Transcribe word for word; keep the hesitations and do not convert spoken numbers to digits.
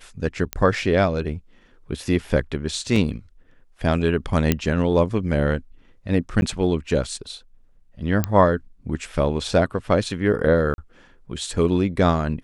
that your partiality was the effect of esteem, founded upon a general love of merit and a principle of justice, and your heart, which felt the sacrifice of your error, was totally gone